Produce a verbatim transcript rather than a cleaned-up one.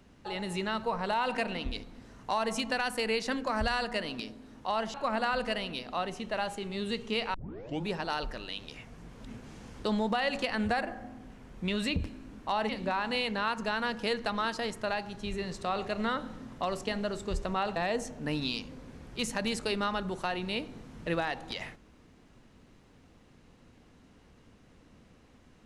यानी ज़िना को हलाल कर लेंगे, और इसी तरह से रेशम को हलाल करेंगे और को हलाल करेंगे, और इसी तरह से म्यूज़िक के वो भी हलाल कर लेंगे। तो मोबाइल के अंदर म्यूज़िक और गाने, नाच गाना, खेल तमाशा, इस तरह की चीज़ें इंस्टॉल करना और उसके अंदर उसको इस्तेमाल जायज़ नहीं है। इस हदीस को इमाम अल बुखारी ने रिवायत किया है।